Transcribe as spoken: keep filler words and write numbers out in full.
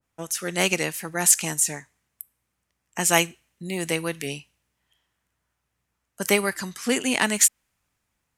results were negative for breast cancer, as I knew they would be. But they were completely unexpected.